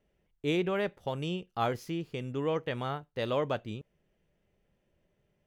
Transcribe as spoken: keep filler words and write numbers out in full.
এইদৰে ফণী আৰ্চি সেন্দুৰৰ টেমা তেলৰ বাটি